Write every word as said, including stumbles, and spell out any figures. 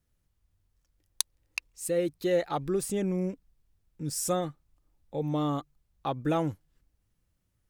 Sai kɛ a blosinhenu nsã ɔma ablaŋu.